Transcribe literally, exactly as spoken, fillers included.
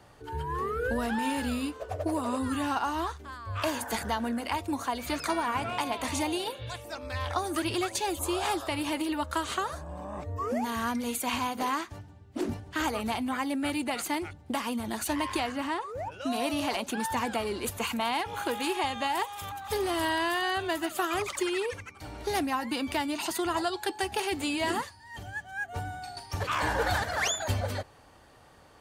وميري، واو رائع! استخدام المرآة مخالف للقواعد، ألا تخجلين؟ انظري إلى تشيلسي، هل تري هذه الوقاحة؟ نعم، ليس هذا. علينا أن نعلم ميري درساً. دعينا نغسل مكياجها. ميري، هل أنت مستعدة للاستحمام؟ خذي هذا. لا، ماذا فعلتِ؟ لم يعد بإمكاني الحصول على القطة كهدية.